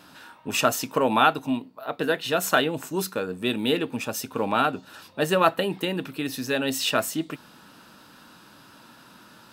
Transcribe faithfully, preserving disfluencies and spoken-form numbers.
o chassi cromado, com, apesar que já saiu um Fusca vermelho com chassi cromado, mas eu até entendo porque eles fizeram esse chassi, porque